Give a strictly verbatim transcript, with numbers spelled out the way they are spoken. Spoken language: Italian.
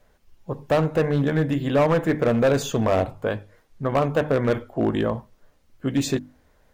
ottanta milioni di chilometri per andare su Marte, novanta per Mercurio, più di